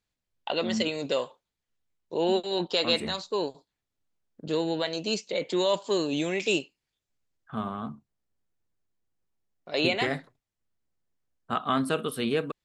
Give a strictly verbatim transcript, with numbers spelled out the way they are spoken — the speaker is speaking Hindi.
अगर मैं हम्म, सही हूं तो। वो क्या कौन सी? कहते हैं उसको, जो वो बनी थी स्टेचू ऑफ यूनिटी, हाँ वही है ठीक ना? है। हाँ आंसर तो सही है।